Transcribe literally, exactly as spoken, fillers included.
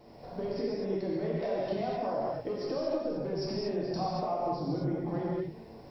Basically, you can make at a campfire. It starts with a biscuit and it's talked about this whipping cream.